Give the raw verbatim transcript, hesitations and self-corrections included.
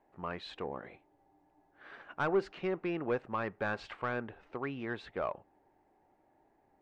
my story. I was camping with my best friend three years ago.